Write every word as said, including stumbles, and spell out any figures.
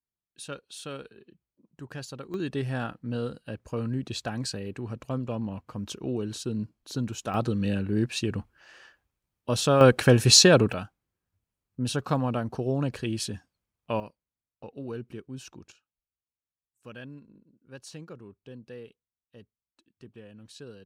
Så, så du kaster dig ud i det her med at prøve ny distance af. Du har drømt om at komme til O L, siden, siden du startede med at løbe, siger du. Og så kvalificerer du dig. Men så kommer der en coronakrise, og, og O L bliver udskudt. Hvordan, hvad tænker du den dag, at det bliver annonceret, at